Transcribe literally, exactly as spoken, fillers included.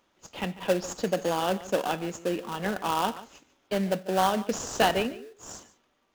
can post to the blog, so obviously on or off. In the blog settings,